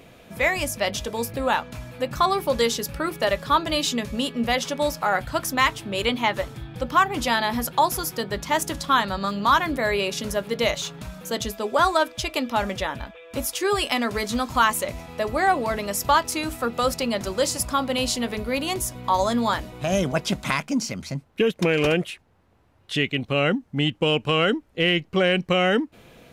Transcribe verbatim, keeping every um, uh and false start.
various vegetables throughout. The colorful dish is proof that a combination of meat and vegetables are a cook's match made in heaven. The Parmigiana has also stood the test of time among modern variations of the dish, such as the well-loved chicken Parmigiana. It's truly an original classic that we're awarding a spot to for boasting a delicious combination of ingredients all in one. Hey, what you packing, Simpson? Just my lunch. Chicken parm, meatball parm, eggplant parm.